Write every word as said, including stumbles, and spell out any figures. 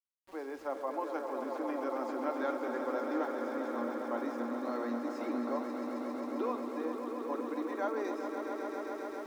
de esa famosa exposición internacional de arte decorativa que se hizo en París en mil novecientos veinticinco, donde por primera vez